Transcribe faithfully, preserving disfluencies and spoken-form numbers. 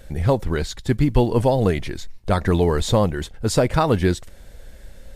health risk to people of all ages. Doctor Laura Saunders, a psychologist.